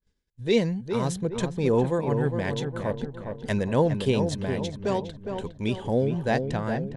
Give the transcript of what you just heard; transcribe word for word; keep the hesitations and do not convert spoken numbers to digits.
Then Ozma took me over on her magic carpet, and the Gnome King's magic belt took me home that time.